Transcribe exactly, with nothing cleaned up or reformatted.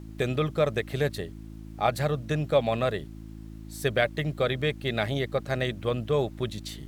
ତେନ୍ଦୁଲ୍‌କର୍ ଦେଖିଲେ ଯେ ଆଝାରୁଦ୍ଦିନ୍‌ଙ୍କ ମନରେ ସେ ବ୍ୟାଟିଂ କରିବେ କି ନାହିଁ ଏକଥା ନେଇ ଦ୍ୱନ୍ଦ୍ୱ ଉପୁଜିଛି ।